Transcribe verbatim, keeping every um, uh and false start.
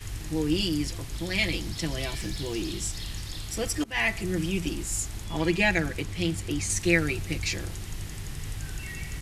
employees or planning to lay off employees. So let's go back and review these. Altogether, it paints a scary picture.